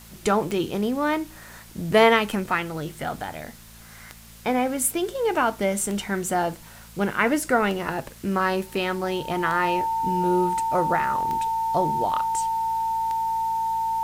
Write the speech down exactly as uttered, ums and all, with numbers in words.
don't date anyone, then I can finally feel better. And I was thinking about this in terms of when I was growing up, my family and I moved around a lot.